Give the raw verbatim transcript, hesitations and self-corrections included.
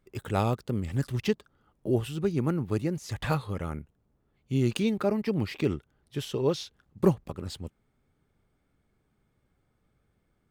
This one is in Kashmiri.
اخلاق تہٕ محنت وچھتھ اوسس بہٕ یمن ؤرین سیٹھاہ حٲران۔ یہ یقین کرن چھ مشکل ز سۄ ٲس برٛونٛہہ پکنس مت۔